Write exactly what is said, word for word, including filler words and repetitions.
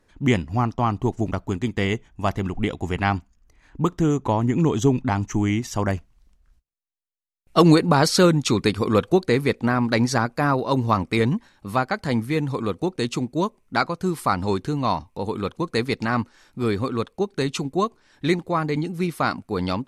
biển hoàn toàn thuộc vùng đặc quyền kinh tế và thềm lục địa của Việt Nam. Bức thư có những nội dung đáng chú ý sau đây. Ông Nguyễn Bá Sơn, Chủ tịch Hội luật quốc tế Việt Nam đánh giá cao ông Hoàng Tiến và các thành viên Hội luật quốc tế Trung Quốc đã có thư phản hồi thư ngỏ của Hội luật quốc tế Việt Nam gửi Hội luật quốc tế Trung Quốc liên quan đến những vi phạm của nhóm